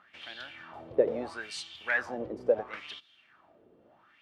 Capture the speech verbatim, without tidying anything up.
printer that uses resin instead of ink.